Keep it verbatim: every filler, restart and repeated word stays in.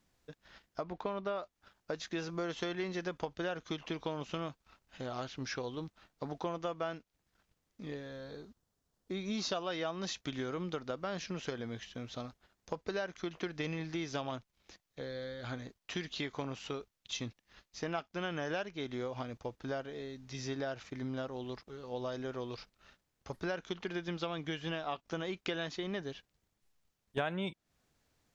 Ya bu konuda açıkçası böyle söyleyince de popüler kültür konusunu e, açmış oldum. Ya bu konuda ben e, inşallah yanlış biliyorumdur da ben şunu söylemek istiyorum sana. Popüler kültür denildiği zaman e, hani Türkiye konusu için senin aklına neler geliyor? Hani popüler e, diziler, filmler olur, e, olaylar olur. Popüler kültür dediğim zaman gözüne, aklına ilk gelen şey nedir? Yani